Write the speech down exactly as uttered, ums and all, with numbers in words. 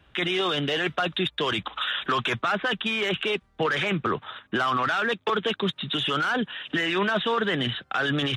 querido vender el pacto histórico. Lo que pasa aquí es que, por ejemplo, la Honorable Corte Constitucional le dio unas órdenes al Ministerio